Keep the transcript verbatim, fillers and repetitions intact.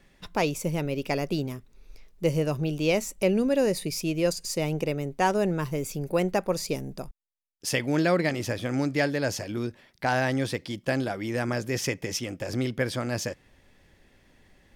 países de América Latina. Desde dos mil diez, el número de suicidios se ha incrementado en más del cincuenta por ciento. Según la Organización Mundial de la Salud, cada año se quitan la vida a más de setecientas mil personas.